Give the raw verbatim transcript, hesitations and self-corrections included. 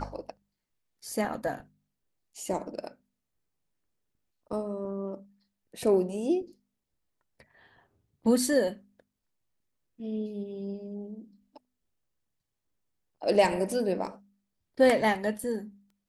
头的。小的。小的。嗯，手机。不是。嗯，呃，两个字对吧？对，两个字。